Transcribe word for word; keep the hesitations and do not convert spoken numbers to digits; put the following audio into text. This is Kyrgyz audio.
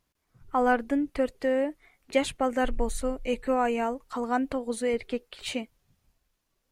Алардын төртөө жаш балдар болсо, экөө аял, калган тогузу эркек киши.